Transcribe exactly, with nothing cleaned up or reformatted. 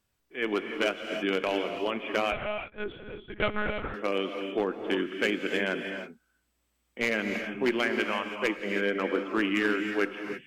It was best to do it all in one shot, uh, as, as the governor proposed, or to phase it in. And we landed on phasing it in over three years, which